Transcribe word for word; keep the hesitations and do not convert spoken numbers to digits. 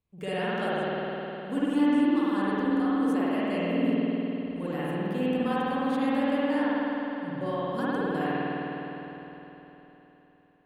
گراں قدر بنیادی مہارتوں کا مظاہرہ کرنے میں ملازم کے اعتماد کا مشاہدہ کرنا بہت عمدہ ہے۔